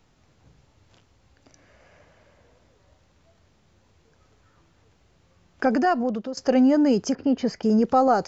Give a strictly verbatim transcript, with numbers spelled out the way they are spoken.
Когда будут устранены технические неполадки